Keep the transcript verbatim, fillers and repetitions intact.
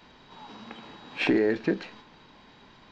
shared it